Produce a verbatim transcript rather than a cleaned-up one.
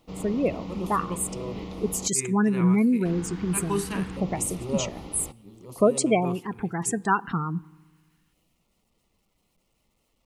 for you in that. It's just one of the many ways you can save with Progressive Insurance. Quote today at progressive dot com.